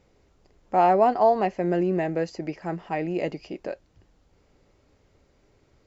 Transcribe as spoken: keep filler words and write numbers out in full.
but I want all my family members to become highly educated